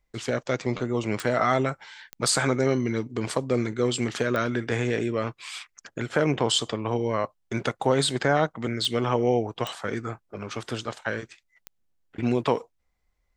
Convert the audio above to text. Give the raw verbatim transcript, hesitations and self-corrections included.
الفئة بتاعتي ممكن أتجوز من فئة أعلى. بس إحنا دايما بن- بنفضل نتجوز من الفئة الأقل، اللي هي إيه بقى؟ الفئة المتوسطة، اللي هو أنت الكويس بتاعك بالنسبة لها واو تحفة، إيه ده، أنا ما شفتش ده في حياتي. المتو...